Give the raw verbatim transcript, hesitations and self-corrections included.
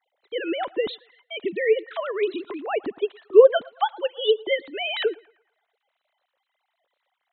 Get a malefish. It can vary in color ranging from white to pink. Who the fuck would eat this, man?